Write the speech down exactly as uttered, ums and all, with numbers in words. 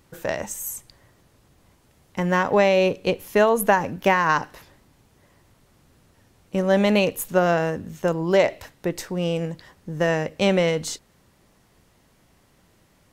surface. And that way it fills that gap, eliminates the, the lip between the image